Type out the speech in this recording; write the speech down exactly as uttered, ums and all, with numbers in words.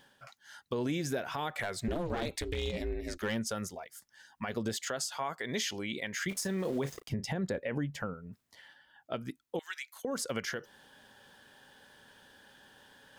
believes that Hawk has no right to be in his grandson's life. Michael distrusts Hawk initially and treats him with contempt at every turn. Of the over the course of a trip,